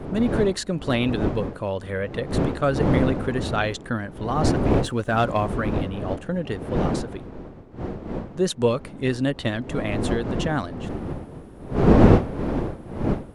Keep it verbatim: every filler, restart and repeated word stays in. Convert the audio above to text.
Many critics complained of the book called Heretics because it merely criticized current philosophies without offering any alternative philosophy. This book is an attempt to answer the challenge.